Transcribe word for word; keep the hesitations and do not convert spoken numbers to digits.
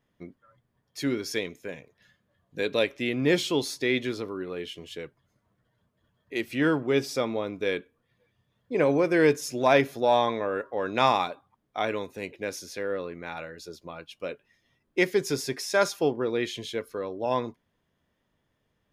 two of the same thing. That like the initial stages of a relationship, if you're with someone that, you know, whether it's lifelong or, or not, I don't think necessarily matters as much. But if it's a successful relationship for a long